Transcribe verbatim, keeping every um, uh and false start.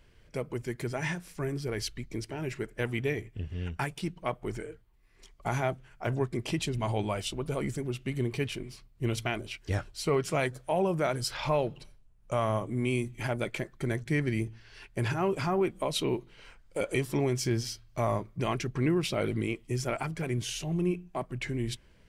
up with it because I have friends that I speak in Spanish with every day. Mm-hmm. I keep up with it. I have, I've worked in kitchens my whole life. So what the hell you think we're speaking in kitchens, you know, Spanish? Yeah. So it's like all of that has helped uh, me have that connectivity, and how, how it also uh, influences uh, the entrepreneur side of me is that I've gotten so many opportunities